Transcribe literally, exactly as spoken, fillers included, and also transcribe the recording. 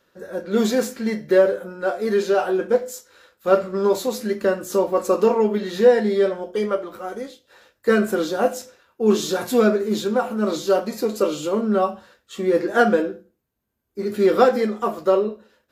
لو جيست اللي دار ان ارجاع البث فهاد النصوص اللي كانت سوف تضر بالجاليه المقيمه بالخارج كانت رجعت ورجعتوها بالاجماع. حنا رجع بديتو ترجعوا لنا شويه الامل في غد افضل